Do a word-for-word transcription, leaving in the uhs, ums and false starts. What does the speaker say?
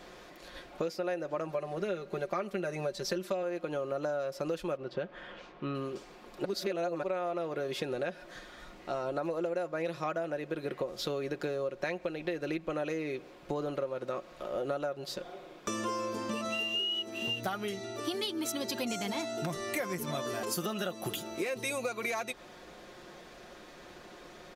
பர்சனலாக இந்த படம் பண்ணும்போது கொஞ்சம் கான்ஃபிடென்ட் அதிகமாச்சு, செல்ஃபாகவே கொஞ்சம் நல்லா சந்தோஷமாக இருந்துச்சு. சூப்பரான ஒரு விஷயம் தானே, நம்மளை விட பயங்கர ஹார்டாக நிறைய பேருக்கு இருக்கும். ஸோ இதுக்கு ஒரு தேங்க் பண்ணிக்கிட்டு இதை லீட் பண்ணாலே போதுன்ற மாதிரி தான், நல்லா இருந்துச்சு. தமிழ் ஹிந்தி இங்கிலீஷ் வச்சுக்க வேண்டியதானே, மொக்க பேசுமாப்ல சுதந்திர குடி ஏன் திமுக குடி ஆதி